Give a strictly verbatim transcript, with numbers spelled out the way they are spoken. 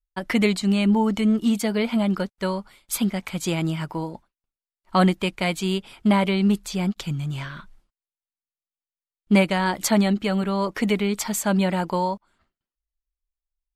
그들 중에 모든 이적을 행한 것도 생각하지 아니하고 어느 때까지 나를 믿지 않겠느냐. 내가 전염병으로 그들을 쳐서 멸하고